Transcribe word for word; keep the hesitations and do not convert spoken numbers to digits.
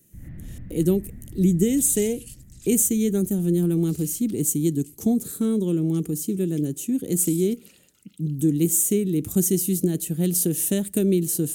Et donc, l'idée, c'est essayer d'intervenir le moins possible, essayer de contraindre le moins possible la nature, essayer de laisser les processus naturels se faire comme ils se